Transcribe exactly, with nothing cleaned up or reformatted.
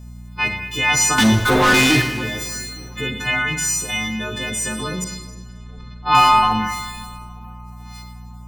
Good parents and no dead siblings. Um,